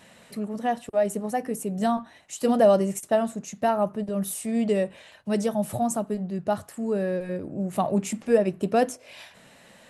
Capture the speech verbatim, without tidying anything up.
Tout le contraire, tu vois. Et c'est pour ça que c'est bien, justement, d'avoir des expériences où tu pars un peu dans le sud, euh, on va dire en France, un peu de partout, euh, où, enfin, où tu peux avec tes potes.